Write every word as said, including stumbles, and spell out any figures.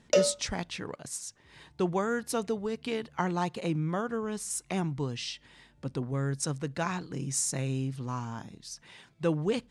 is treacherous. The words of the wicked are like a murderous ambush, but the words of the godly save lives. The wicked